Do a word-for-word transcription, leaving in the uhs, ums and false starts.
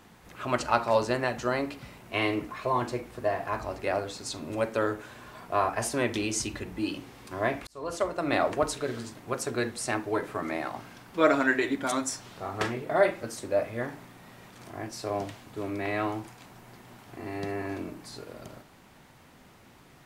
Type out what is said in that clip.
how much alcohol is in that drink and how long it takes for that alcohol to get out of their system, what their uh, estimated B A C could be. All right. So let's start with a male. What's a good What's a good sample weight for a male? About one hundred eighty pounds. About one hundred eighty. All right. Let's do that here. All right. So do a male and. Uh,